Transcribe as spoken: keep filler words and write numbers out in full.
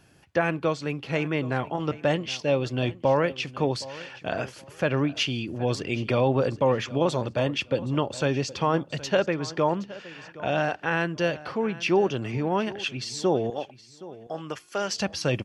Dan Gosling came in. Now, on the bench, there was no Boric. Of course, uh, Federici was in goal, and Boric was on the bench, but not so this time. Iturbe was gone, uh, and uh, Corey Jordan, who I actually saw on the first episode of